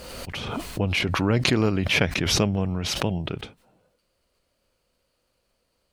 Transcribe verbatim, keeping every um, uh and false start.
One should regularly check if someone responded.